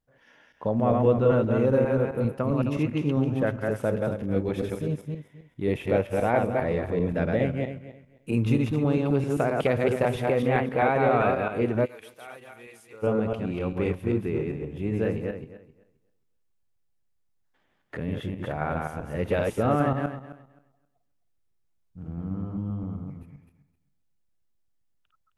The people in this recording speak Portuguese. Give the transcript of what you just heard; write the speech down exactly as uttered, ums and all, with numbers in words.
Como uma boa doradeira, então um tique um já cai sabendo do meu gosto assim, e eu espero trago, aí eu vou me dar bem. Indique de manhã você sabe que você acha que é minha cara, ó, ele vai gostar de ver esse programa aqui, é o perfil dele, diz aí. Cães de caça, é de ação, né? Hum.